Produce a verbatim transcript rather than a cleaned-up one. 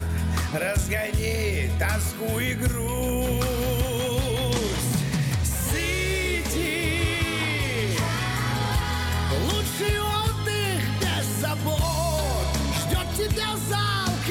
разгони тоску и грусть. Сиди, лучший отдых без забот ждет тебя зал